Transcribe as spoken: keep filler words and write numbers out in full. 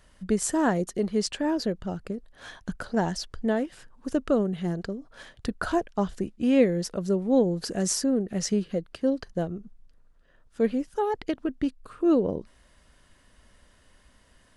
Besides, in his trouser pocket, a clasp knife with a bone handle to cut off the ears of the wolves as soon as he had killed them, for he thought it would be cruel